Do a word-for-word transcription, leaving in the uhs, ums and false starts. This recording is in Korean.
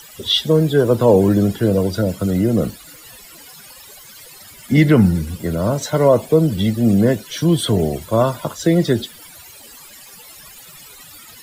실혼주의가 더 어울리는 표현이라고 생각하는 이유는 이름이나 살아왔던 미국 내 주소가 학생이 제출